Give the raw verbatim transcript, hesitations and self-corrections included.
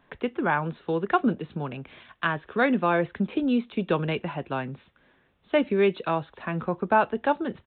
did the rounds for the government this morning as coronavirus continues to dominate the headlines. Sophie Ridge asked Hancock about the government's